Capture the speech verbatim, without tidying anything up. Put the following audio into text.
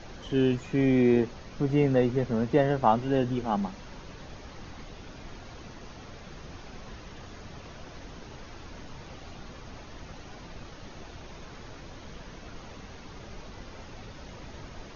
是去附近的一些可能健身房之类的地方吗？